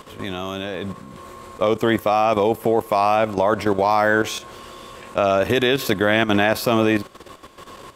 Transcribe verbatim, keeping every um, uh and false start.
you know, and oh three five, oh four five, larger wires. Uh, hit Instagram and ask some of these